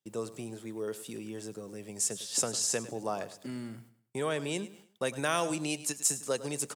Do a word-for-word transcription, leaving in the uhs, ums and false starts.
those beings we were a few years ago, living such such simple lives. Mm. You know what I mean? Like now we need to, to like we need to